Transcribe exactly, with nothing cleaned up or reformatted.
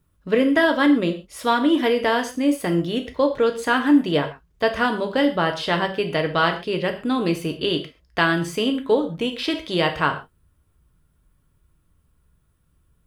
वृंदावन में स्वामी हरिदास ने संगीत को प्रोत्साहन दिया तथा मुगल बादशाह के दरबार के रत्नों में से एक, तानसेन को दीक्षित किया था।